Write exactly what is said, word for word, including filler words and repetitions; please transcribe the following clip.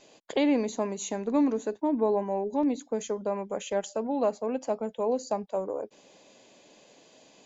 ყირიმის ომის შემდგომ რუსეთმა ბოლო მოუღო მის ქვეშევრდომობაში არსებულ დასავლეთ საქართველოს სამთავროებს.